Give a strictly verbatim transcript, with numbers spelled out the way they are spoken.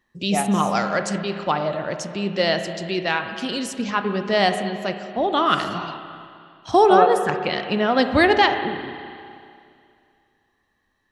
be yes. smaller or to be quieter or to be this or to be that? Can't you just be happy with this? And it's like, hold on, hold oh. on a second, you know, like where did that,